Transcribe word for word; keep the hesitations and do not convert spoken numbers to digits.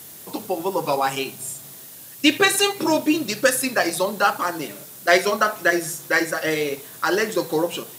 all of our heads. The person probing the person that is on that panel, that is on that, that is that is uh, alleged of corruption,